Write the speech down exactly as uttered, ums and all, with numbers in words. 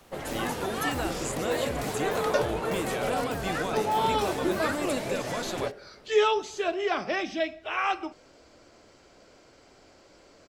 Que eu seria rejeitado.